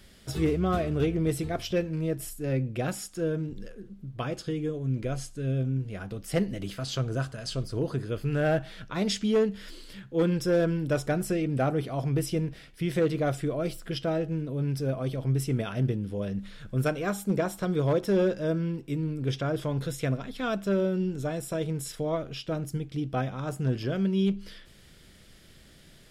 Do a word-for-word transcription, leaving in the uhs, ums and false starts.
dass wir immer in regelmäßigen Abständen jetzt äh, Gastbeiträge ähm, und Gast, ähm, ja, Dozenten hätte ich fast schon gesagt, da ist schon zu hoch gegriffen, äh, einspielen und ähm, das Ganze eben dadurch auch ein bisschen vielfältiger für euch gestalten und äh, euch auch ein bisschen mehr einbinden wollen. Unseren ersten Gast haben wir heute ähm, in Gestalt von Christian Reichert, äh, seines Zeichens Vorstandsmitglied bei Arsenal Germany.